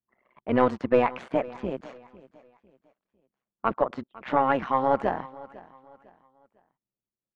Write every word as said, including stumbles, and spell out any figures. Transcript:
In order to be accepted, I've got to try harder.